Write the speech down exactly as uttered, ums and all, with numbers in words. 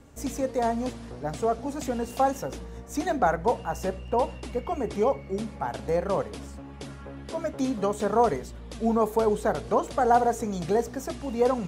diecisiete años lanzó acusaciones falsas, sin embargo aceptó que cometió un par de errores. Cometí dos errores. Uno fue usar dos palabras en inglés que se pudieron